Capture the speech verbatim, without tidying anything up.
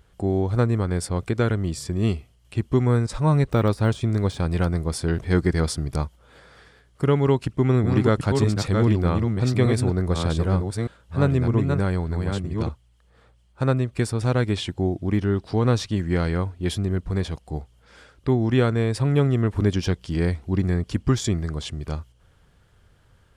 고 하나님 안에서 깨달음이 있으니 기쁨은 상황에 따라서 할 수 있는 것이 아니라는 것을 배우게 되었습니다. 그러므로 기쁨은 우리가 가진 재물이나 환경에서 오는 것이 아니라 하나님으로 인하여 오는 것입니다. 하나님께서 살아계시고 우리를 구원하시기 위하여 예수님을 보내셨고 또 우리 안에 성령님을 보내주셨기에 우리는 기쁠 수 있는 것입니다.